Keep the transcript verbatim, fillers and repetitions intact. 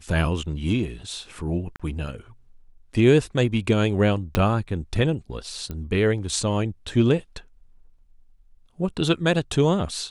thousand years, for aught we know. The earth may be going round dark and tenantless and bearing the sign "To Let." What does it matter to us?